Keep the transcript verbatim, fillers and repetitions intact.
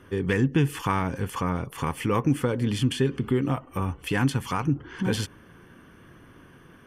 hvalpe fra, fra, fra flokken, før de ligesom selv begynder at fjerne sig fra den. Ja. Altså,